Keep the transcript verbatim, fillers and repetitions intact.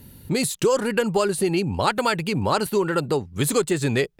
మీ store return పాలసీని మాటిమాటికి మారుస్తూ ఉండడంతో విసుగొచ్చేసింది.